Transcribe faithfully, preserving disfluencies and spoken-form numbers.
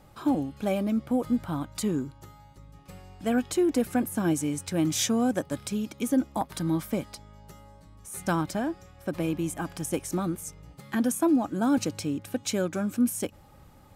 Hole play an important part too. There are two different sizes to ensure that the teat is an optimal fit. Starter for babies up to six months and a somewhat larger teat for children from six